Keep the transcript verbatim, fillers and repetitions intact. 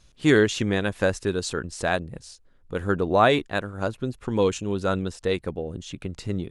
Here she manifested a certain sadness, but her delight at her husband's promotion was unmistakable, and she continued,